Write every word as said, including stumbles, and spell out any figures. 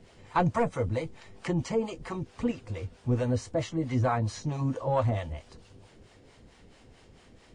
and preferably contain it completely with an especially designed snood or hairnet.